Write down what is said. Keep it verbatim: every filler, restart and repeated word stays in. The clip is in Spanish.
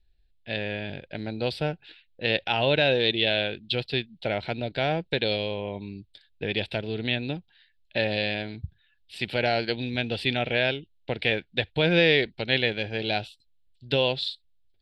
eh, en Mendoza. Eh, ahora debería, yo estoy trabajando acá, pero mm, debería estar durmiendo. Eh, si fuera de un mendocino real, porque después de, ponerle desde las dos